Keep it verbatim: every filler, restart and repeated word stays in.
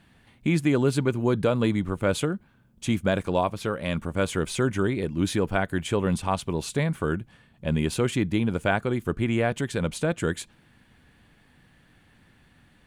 He's the Elizabeth Wood Dunleavy Professor, Chief Medical Officer and Professor of Surgery at Lucile Packard Children's Hospital, Stanford, and the Associate Dean of the Faculty for Pediatrics and Obstetrics.